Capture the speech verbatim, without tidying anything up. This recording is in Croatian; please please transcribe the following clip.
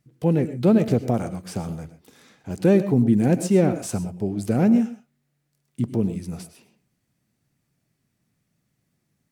donekle paradoksalne. A to je kombinacija samopouzdanja i poniznosti.